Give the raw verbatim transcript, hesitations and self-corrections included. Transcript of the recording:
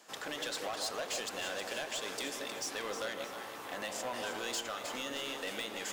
couldn't just watch the lectures now, they could actually do things. They were learning, and they formed a really strong community, they made new